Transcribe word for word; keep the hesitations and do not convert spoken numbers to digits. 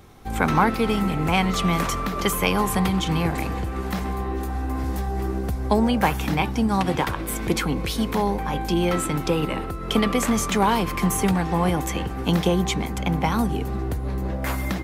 from marketing and management to sales and engineering. Only by connecting all the dots between people, ideas, and data can a business drive consumer loyalty, engagement, and value.